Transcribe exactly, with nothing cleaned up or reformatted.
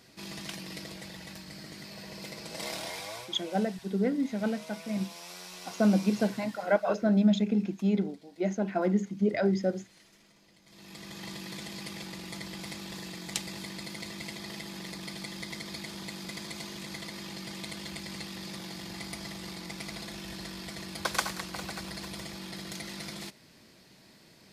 يشغل لك بوتاجاز ويشغل لك سخان. اصلا ما تجيب سخان كهرباء اصلا ليه مشاكل كتير وبيحصل حوادث كتير قوي بسبب الس-